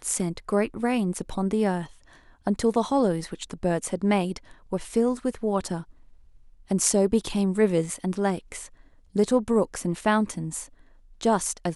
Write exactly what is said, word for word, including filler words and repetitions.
sent great rains upon the earth, until the hollows which the birds had made were filled with water, and so became rivers and lakes, little brooks and fountains, just as